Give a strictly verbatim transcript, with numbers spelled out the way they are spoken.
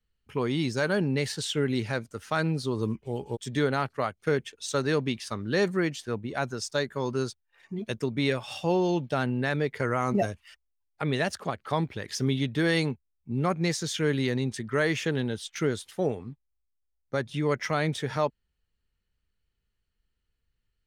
employees, they don't necessarily have the funds or the or, or to do an outright purchase. So there'll be some leverage, there'll be other stakeholders, mm-hmm. that there'll be a whole dynamic around yeah. that. I mean, that's quite complex. I mean, you're doing not necessarily an integration in its truest form, but you are trying to help